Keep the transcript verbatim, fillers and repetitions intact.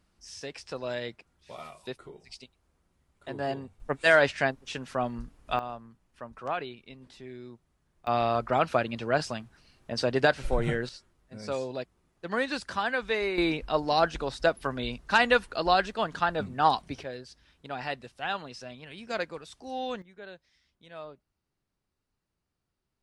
six to like wow, fifteen, cool. sixteen. Cool, and then cool. from there, I transitioned from um, from karate into uh, ground fighting, into wrestling. And so I did that for four years. And nice. so like the Marines was kind of a, a logical step for me. Kind of a logical and kind of mm. not, because, you know, I had the family saying, you know, you got to go to school and you got to, you know,